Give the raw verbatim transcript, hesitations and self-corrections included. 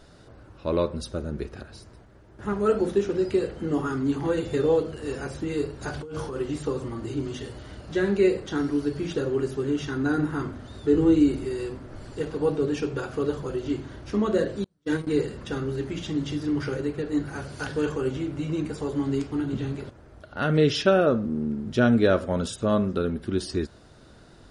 حالات نسبتاً بهتر است. همواره گفته شده که ناامنی‌های هرات از سوی اتباع خارجی سازماندهی میشه. جنگ چند روز پیش در ولسوالی شندن هم به نوعی ارتباط داده شد به افراد خارجی. شما در این جنگ چند روز پیش چنین چیزی رو مشاهده کردین؟ اتباع خارجی دیدین که سازماندهی کنن این جنگ؟ همیشه جنگ افغانستان در طول سه